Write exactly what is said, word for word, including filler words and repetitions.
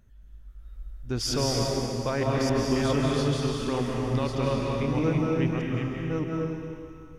The song by his bosoms from Northern England, written